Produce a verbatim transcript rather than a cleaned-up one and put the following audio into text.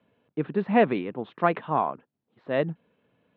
If it is heavy, it will strike hard, he said.